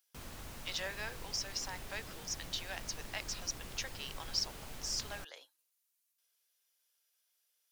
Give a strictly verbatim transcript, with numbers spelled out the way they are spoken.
Ejogo also sang vocals and duets with ex-husband Tricky on a song called Slowly.